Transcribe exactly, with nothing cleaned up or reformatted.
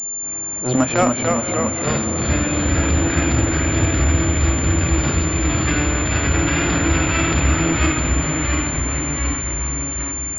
This is my shot, my shot, my shot, my shot.